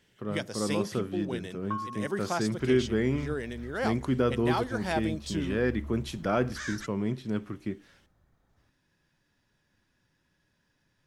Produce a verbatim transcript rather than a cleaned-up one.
Pra, you got the same people vida. winning então, in tem every que classification bem, you're in and you're out. Bem cuidadoso and now you're com having que to ingere, quantidades principalmente, né? Porque